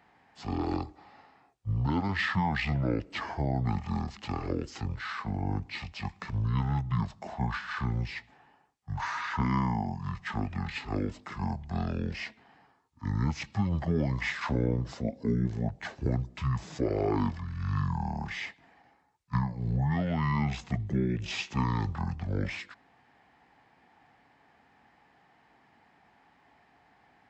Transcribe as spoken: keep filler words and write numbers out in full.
that Medishare is an alternative to health insurance. It's a community of Christians who share each other's health care bills, and it's been going strong for over twenty-five years. It really is the gold standard, the most